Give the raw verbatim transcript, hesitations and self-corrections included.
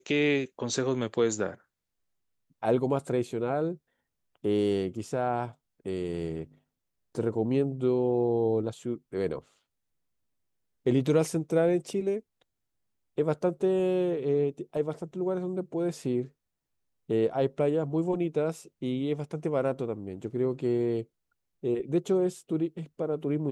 ¿Qué consejos me puedes dar? Algo más tradicional, eh, quizás eh, te recomiendo la ciudad. Bueno, el litoral central en Chile es bastante, eh, ti- hay bastantes lugares donde puedes ir. Eh, hay playas muy bonitas y es bastante barato también. Yo creo que, eh, de hecho, es, turi- es para turismo